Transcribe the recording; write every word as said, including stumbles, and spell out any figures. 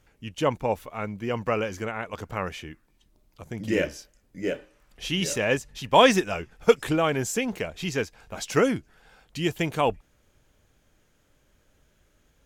you jump off and the umbrella is going to act like a parachute. I think it yeah. is. Yeah. She yeah. says, she buys it though, hook, line and sinker. She says, that's true. Do you think I'll